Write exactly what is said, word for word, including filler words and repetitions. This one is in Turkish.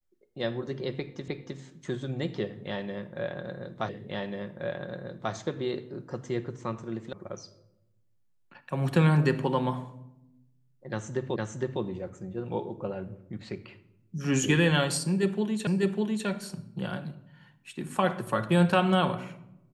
Yani buradaki efektif efektif çözüm ne ki? Yani e, ba- yani e, başka bir katı yakıt santrali falan lazım. Ya muhtemelen depolama. E nasıl depo nasıl depolayacaksın canım? O, o kadar yüksek Rüzgar şeyi. enerjisini depolayacaksın, depolayacaksın. Yani işte farklı farklı yöntemler var.